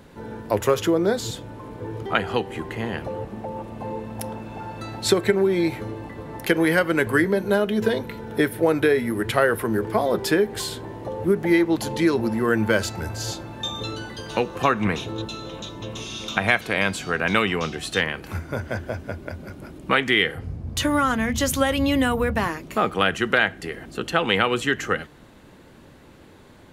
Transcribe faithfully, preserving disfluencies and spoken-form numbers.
I'll trust you on this? I hope you can. So can we, can we have an agreement now, do you think? If one day you retire from your politics, you would be able to deal with your investments. Oh, pardon me. I have to answer it. I know you understand. My dear. Toronto, just letting you know we're back. Oh, glad you're back, dear. So tell me, how was your trip?